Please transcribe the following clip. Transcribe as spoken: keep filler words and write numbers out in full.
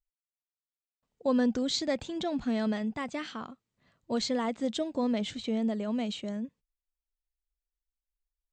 我们读诗的听众朋友们，大家好，我是来自中国美术学院的刘美璇。